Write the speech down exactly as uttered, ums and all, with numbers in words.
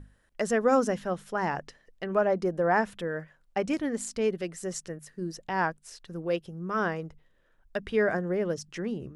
As I rose, I fell flat, and what I did thereafter, I did in a state of existence whose acts, to the waking mind, appear unreal as dreams.